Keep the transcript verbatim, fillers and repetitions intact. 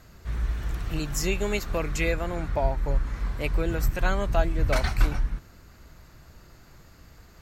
Gli zigomi sporgevano un poco, e quello strano taglio d'occhi.